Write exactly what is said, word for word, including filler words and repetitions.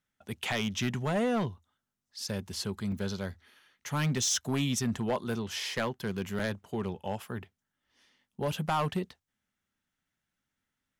"The caged whale," said the soaking visitor, trying to squeeze into what little shelter the dread portal offered. "What about it?"